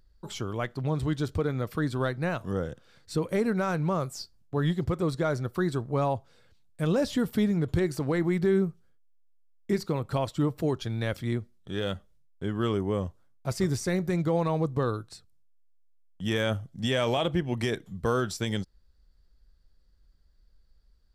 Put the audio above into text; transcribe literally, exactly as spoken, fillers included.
Yorkshire, like the ones we just put in the freezer right now. Right. So eight or nine months where you can put those guys in the freezer. Well, unless you're feeding the pigs the way we do, it's going to cost you a fortune, nephew. Yeah, it really will. I see the same thing going on with birds. Yeah. Yeah, a lot of people get birds thinking